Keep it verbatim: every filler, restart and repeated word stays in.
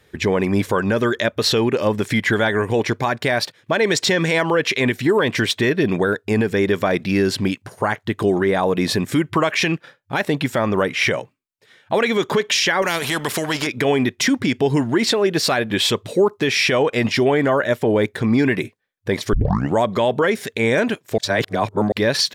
For joining me for another episode of the Future of Agriculture podcast. My name is Tim Hamrich, and if you're interested in where innovative ideas meet practical realities in food production, I think you found the right show. I want to give a quick shout out here before we get going to two people who recently decided to support this show and join our F O A community. Thanks for Rob Galbraith and for guest